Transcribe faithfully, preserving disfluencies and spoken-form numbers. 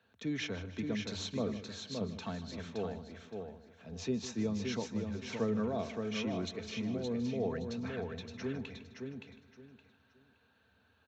Dusha had begun to smoke some time before, and since the young shopman had thrown her up, she was getting more and more into the habit of drinking.